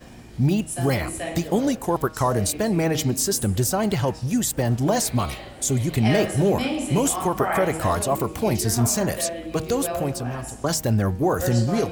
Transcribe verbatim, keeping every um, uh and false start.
Meet Ramp, the only corporate card and spend management system designed to help you spend less money so you can make more. Most corporate credit cards offer points as incentives, but those points amount to less than their worth in real